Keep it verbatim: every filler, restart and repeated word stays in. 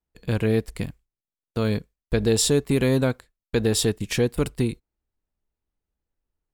retke. To je pedeseti redak, pedeset četvrti